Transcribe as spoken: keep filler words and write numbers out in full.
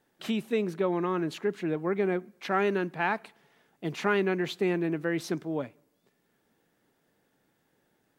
key things going on in Scripture that we're going to try and unpack and try and understand in a very simple way.